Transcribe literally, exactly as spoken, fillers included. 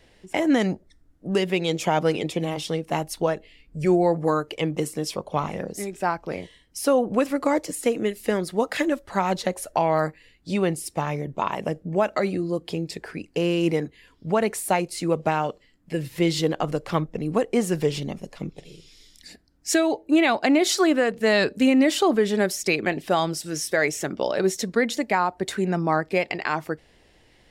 And then living and traveling internationally if that's what your work and business requires. Exactly. So with regard to Statement Films, what kind of projects are you inspired by? Like, what are you looking to create, and what excites you about the vision of the company? What is the vision of the company? So, you know, initially the the the initial vision of Statement Films was very simple. It was to bridge the gap between the market and Africa.